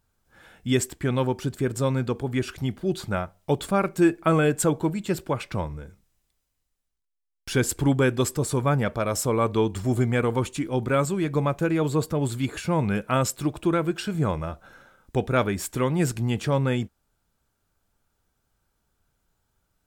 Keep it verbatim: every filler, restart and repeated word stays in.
Jest pionowo przytwierdzony do powierzchni płótna, otwarty, ale całkowicie spłaszczony. Przez próbę dostosowania parasola do dwuwymiarowości obrazu jego materiał został zwichrzony, a struktura wykrzywiona. Po prawej stronie zgniecionej